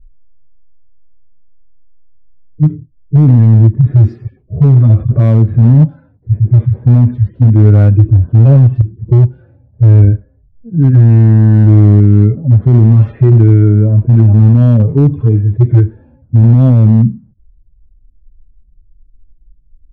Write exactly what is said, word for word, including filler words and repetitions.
Oui, mais du coup, c'est prouve un peu paradoxalement que c'est pas forcément le souci de la dépense morale, c'est plutôt euh, le, un peu le marché de, un peu de armement autre. Je sais que maintenant, euh,